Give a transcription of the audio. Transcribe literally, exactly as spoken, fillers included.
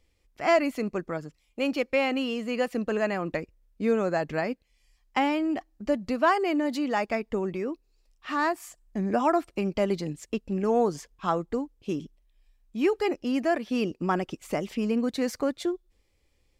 Very simple process. నేను చెప్పే అని ఈజీగా సింపుల్గానే ఉంటాయి. You know that, right? And the divine energy, like I told you, has lot of intelligence. It knows how to heal. You can either heal, మనకి self healing చేసుకోవచ్చు,